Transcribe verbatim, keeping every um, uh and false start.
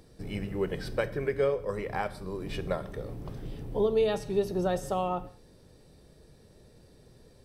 Either you would expect him to go or he absolutely should not go. Well, let me ask you this, because I saw